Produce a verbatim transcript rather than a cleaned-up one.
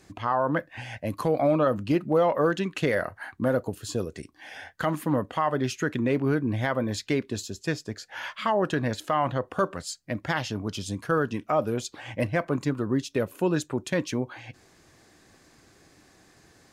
Empowerment and co-owner of Get Well Urgent Care Medical Facility. Coming from a poverty-stricken neighborhood and having escaped the statistics, Howerton has found her purpose and passion, which is encouraging others and helping them to reach their fullest potential